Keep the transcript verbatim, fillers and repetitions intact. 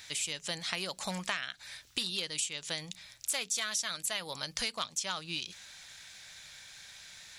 的学分，还有空大毕业的学分，再加上在我们推广教育